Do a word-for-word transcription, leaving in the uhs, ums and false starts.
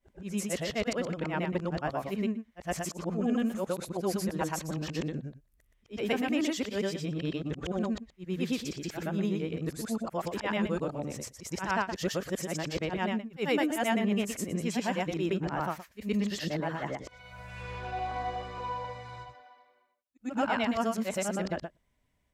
Die Selbstständigen mit Nummer finden, dass die Kommunen Fluchtsozialationen stünden. Ich vermische schwierig hingegen Betonung, wie wichtig die Familie in Bezug auf die Einbürgerung ist. Die statische Schritt ist ein Spätlernen, wenn man es lernen jetzt in Sicherheit leben darf, findet schneller lernen. Über eine Person festhalten.